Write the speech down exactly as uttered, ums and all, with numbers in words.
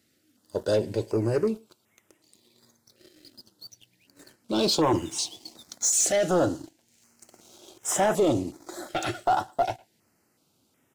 a belt buckle maybe. Nice ones. Seven. Seven.